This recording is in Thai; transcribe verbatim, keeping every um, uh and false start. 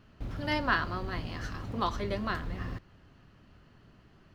เพิ่งได้หมามาใหม่อะค่ะคุณหมอเคยเลี้ยงหมาไหมคะ